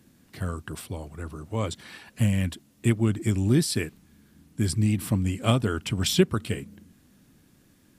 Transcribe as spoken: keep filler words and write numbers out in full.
character flaw, whatever it was, and it would elicit this need from the other to reciprocate.